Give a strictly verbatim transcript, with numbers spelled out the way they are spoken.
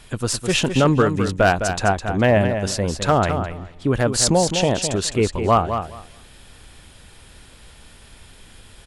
If a sufficient number of these bats attacked the man at the same time, he would have small chance to escape alive.